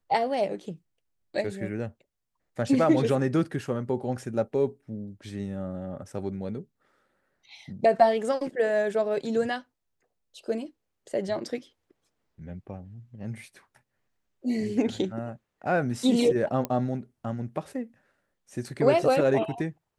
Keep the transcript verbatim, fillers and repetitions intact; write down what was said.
Ah ouais, ok. Tu Ouais, vois ce je que je vois. veux dire? Enfin, je sais pas, à moins que Je j'en sais. ai d'autres que je sois même pas au courant que c'est de la pop ou que j'ai un, un cerveau de moineau. Bah, par exemple, euh, genre euh, Ilona, tu connais? Ça te dit un truc? Même pas, hein, rien du tout. Ok. Ilona. Ah, mais si, c'est Ilona. un, un monde, un monde parfait. C'est le truc que ma Ouais, petite ouais. sœur, elle écoutait.